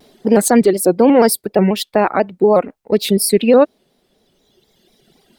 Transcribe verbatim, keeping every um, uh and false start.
На самом деле задумалась, потому что отбор очень серьё